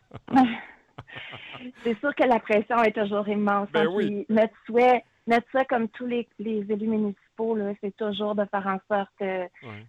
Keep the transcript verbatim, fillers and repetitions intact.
C'est sûr que la pression est toujours immense. Ben hein, oui. Notre souhait, notre souhait, comme tous les, les élus municipaux, là, c'est toujours de faire en sorte euh, ouais.